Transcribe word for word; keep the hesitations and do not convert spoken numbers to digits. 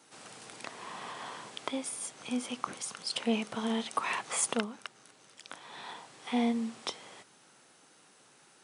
This is a Christmas tree I bought at a craft store, and